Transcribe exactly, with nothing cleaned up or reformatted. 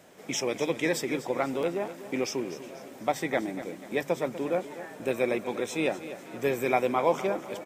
y sobre todo quiere seguir cobrando ella y los suyos, básicamente. Y a estas alturas, desde la hipocresía, desde la demagogia...